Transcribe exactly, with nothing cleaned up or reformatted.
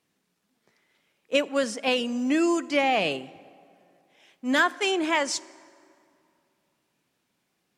It was a new day. Nothing has